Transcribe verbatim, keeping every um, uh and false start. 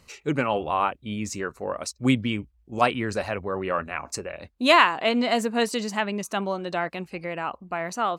it would have been a lot easier for us. We'd be light years ahead of where we are now today. Yeah. And as opposed to just having to stumble in the dark and figure it out by ourselves.